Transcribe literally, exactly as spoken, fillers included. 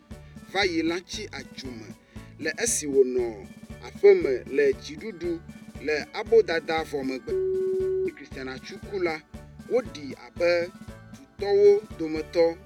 va yi la tsi atsume le esi wònɔ aƒeme le dziɖuɖu le abodada vɔ megbe. Christiana Tsuku la woɖi abe tutɔwo dometɔ